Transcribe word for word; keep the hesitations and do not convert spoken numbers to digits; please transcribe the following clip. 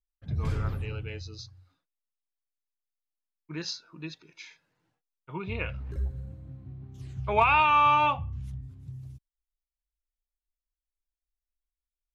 to go there on a daily basis. Who this? Who this bitch? Who here? Oh, wow!